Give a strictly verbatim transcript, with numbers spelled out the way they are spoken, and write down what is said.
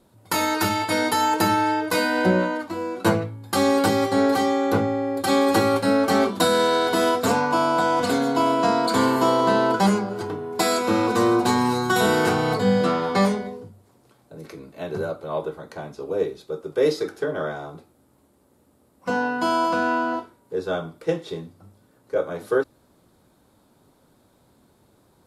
Ended up in all different kinds of ways, but the basic turnaround is I'm pinching, got my first